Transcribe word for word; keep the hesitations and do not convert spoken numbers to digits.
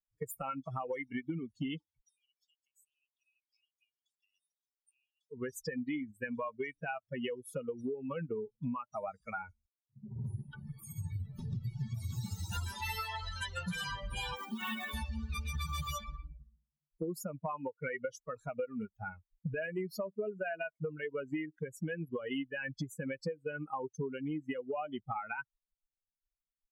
पाकिस्तान په هوایي بریدونو کې ویسټ انډیز زیمبابوې ته په یو سل اووه منډو ماته ورکړه. اوس هم پام وکړئ بشپړ خبرونو ته. د نیو ساوث ویلز ایالت لومړی وزیر کریس منز وایي د انټي سیمیټیزم او ټولنیز یووالي په اړه